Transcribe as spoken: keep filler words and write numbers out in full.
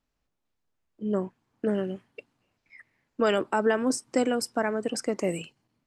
No, no, no, no. Bueno, hablamos de los parámetros que te di.